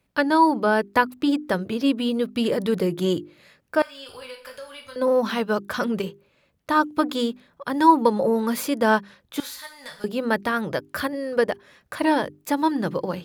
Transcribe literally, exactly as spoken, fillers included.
ꯑꯅꯧꯕ ꯇꯥꯛꯄꯤ ꯇꯝꯕꯤꯔꯤꯕꯤ ꯅꯨꯄꯤ ꯑꯗꯨꯗꯒꯤ ꯀꯔꯤ ꯑꯣꯏꯔꯛꯀꯗꯧꯔꯤꯕꯅꯣ ꯍꯥꯏꯕ ꯈꯪꯗꯦ꯫ ꯇꯥꯛꯄꯒꯤ ꯑꯅꯧꯕ ꯃꯑꯣꯡ ꯑꯁꯤꯗ ꯆꯨꯁꯟꯅꯕꯒꯤ ꯃꯇꯥꯡꯗ ꯈꯟꯕꯗ ꯈꯔ ꯆꯃꯝꯅꯕ ꯑꯣꯏ꯫